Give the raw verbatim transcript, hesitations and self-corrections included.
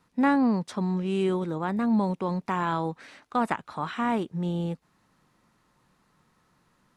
นั่งชมวิวหรือว่านั่งมองดวงดาวก็จะขอให้มี